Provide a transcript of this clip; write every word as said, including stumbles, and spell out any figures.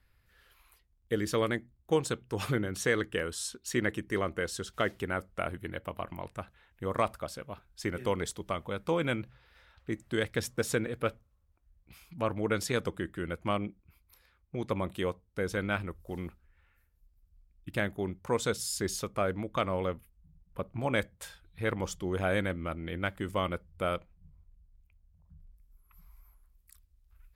Eli sellainen konseptuaalinen selkeys siinäkin tilanteessa, jos kaikki näyttää hyvin epävarmalta, niin on ratkaiseva siinä, että onnistutaanko. Ja toinen liittyy ehkä sitten sen epävarmuuden sietokykyyn, että mä oon muutamankin otteeseen nähnyt, kun ikään kuin prosessissa tai mukana olevat monet hermostuu yhä enemmän, niin näkyy vaan, että